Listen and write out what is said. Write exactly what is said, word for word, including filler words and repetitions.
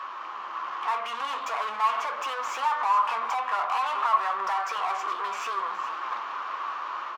I believe that a united Team Singapore can tackle any problem, doubting as it may seem.